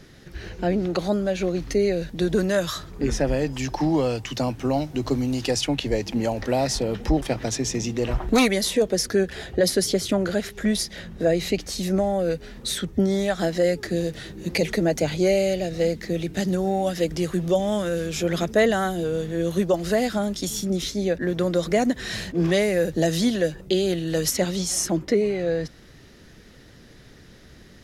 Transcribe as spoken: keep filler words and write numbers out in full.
à une grande majorité de donneurs. Et ça va être du coup euh, tout un plan de communication qui va être mis en place pour faire passer ces idées-là. Oui, bien sûr, parce que l'association Greffe Plus va effectivement euh, soutenir avec euh, quelques matériels, avec euh, les panneaux, avec des rubans, euh, je le rappelle, hein, euh, le ruban vert hein, qui signifie le don d'organes, mais euh, la ville et le service santé... Euh,